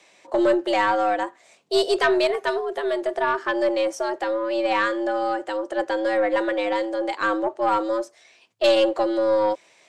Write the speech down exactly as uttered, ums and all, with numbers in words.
como empleado, ¿verdad? Y, y también estamos justamente trabajando en eso, estamos ideando, estamos tratando de ver la manera en donde ambos podamos eh, como